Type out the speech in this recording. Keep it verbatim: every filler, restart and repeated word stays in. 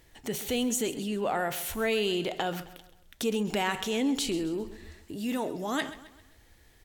the things that you are afraid of getting back into, you don't want